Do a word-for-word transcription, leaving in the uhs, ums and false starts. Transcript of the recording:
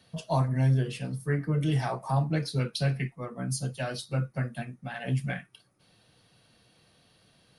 organizations frequently have complex website requirements such as web content management.